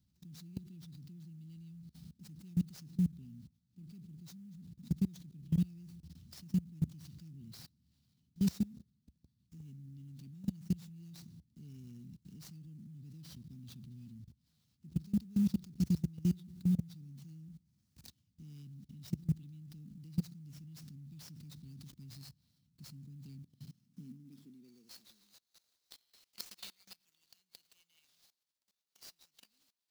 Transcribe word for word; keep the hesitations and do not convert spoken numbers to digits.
conseguir que los objetivos del milenio efectivamente se cumplan. ¿Por qué? Porque son unos objetivos que por primera vez se hacen cuantificables. Y eso, en el entramado de Naciones Unidas, eh, es algo novedoso cuando se aprobaron. Y por tanto podemos ser capaces de medir cómo hemos avanzado en, en ese cumplimiento de esas condiciones tan básicas para otros países que se encuentran en un bajo nivel de desarrollo.